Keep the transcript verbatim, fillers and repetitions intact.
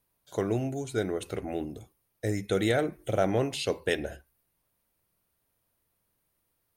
Columbus de nuestro mundo. Editorial Ramón So Pena.